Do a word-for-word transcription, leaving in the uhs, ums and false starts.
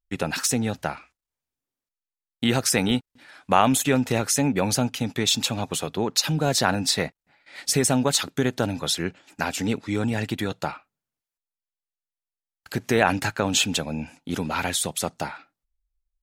있던 학생이었다. 이 학생이 마음수련 대학생 명상캠프에 신청하고서도 참가하지 않은 채 세상과 작별했다는 것을 나중에 우연히 알게 되었다. 그때의 안타까운 심정은 이루 말할 수 없었다.